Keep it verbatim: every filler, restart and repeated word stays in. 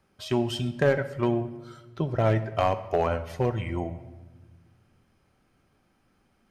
Using TerraFlow to write a poem for you.